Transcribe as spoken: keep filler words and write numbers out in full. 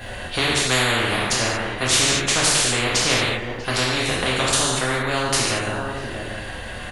He looked merrily at her, and she looked trustfully at him, and I knew that they got on very well together.